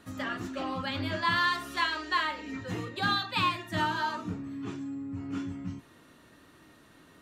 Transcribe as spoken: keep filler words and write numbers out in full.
Start go when you lost somebody through your